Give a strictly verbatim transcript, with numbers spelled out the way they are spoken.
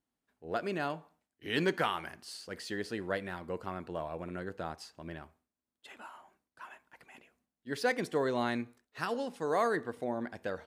Let me know in the comments. Like seriously, right now, go comment below. I want to know your thoughts. Let me know. J-Bone, comment, I command you. Your second storyline, how will Ferrari perform at their